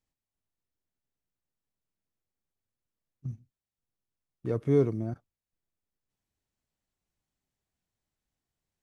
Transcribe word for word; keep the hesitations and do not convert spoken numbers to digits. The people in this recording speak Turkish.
Yapıyorum ya.